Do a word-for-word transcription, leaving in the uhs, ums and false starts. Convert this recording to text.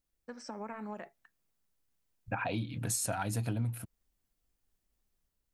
ده بس عبارة عن ورق. ده حقيقي، بس عايز اكلمك في